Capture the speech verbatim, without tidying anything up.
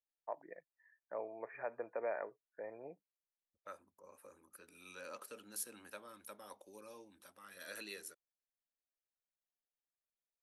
صعب يعني، او مفيش حد متابع قوي، فاهمني؟ فاهمك اه فاهمك ال- اكتر الناس اللي متابعه متابعه كوره ومتابعه يا اهلي يا زمالك.